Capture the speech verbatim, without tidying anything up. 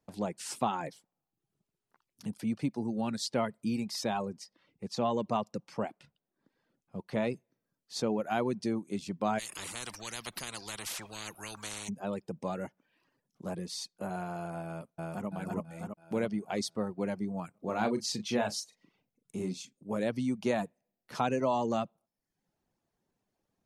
have like five. And for you people who want to start eating salads, it's all about the prep, okay? So what I would do is you buy a head of whatever kind of lettuce you want, romaine. I like the butter lettuce. Uh, uh, I don't mind uh, romaine. I don't, whatever you, iceberg, whatever you want. What I would suggest is whatever you get, cut it all up,